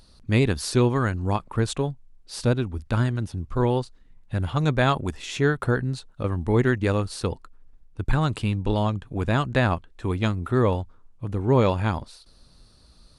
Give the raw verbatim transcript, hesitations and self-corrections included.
Made of silver and rock crystal, studded with diamonds and pearls, and hung about with sheer curtains of embroidered yellow silk, the palanquin belonged without doubt to a young girl of the royal house.